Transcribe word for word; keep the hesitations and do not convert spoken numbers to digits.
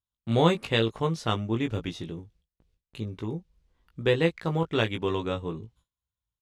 মই খেলখন চাম বুলি ভাবিছিলোঁ কিন্তু বেলেগ কামত লাগিব লগা হ'ল।